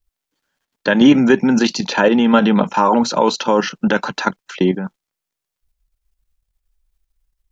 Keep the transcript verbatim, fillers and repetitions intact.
Daneben widmen sich die Teilnehmer dem Erfahrungsaustausch und der Kontaktpflege.